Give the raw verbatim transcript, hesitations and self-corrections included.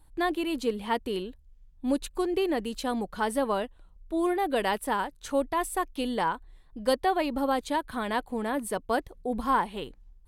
रत्नागिरी जिल्ह्यातील मुचकुंदी नदीच्या मुखाजवळ पूर्णगडाचा छोटासा किल्ला गतवैभवाच्या खाणाखुणा जपत उभा आहे.